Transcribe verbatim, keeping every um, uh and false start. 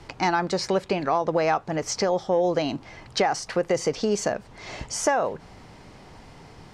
and I'm just lifting it all the way up, and it's still holding just with this adhesive. So